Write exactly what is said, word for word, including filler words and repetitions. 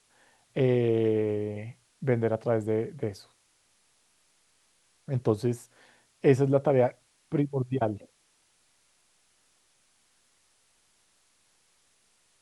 eh, vender a través de, de eso. Entonces, esa es la tarea primordial.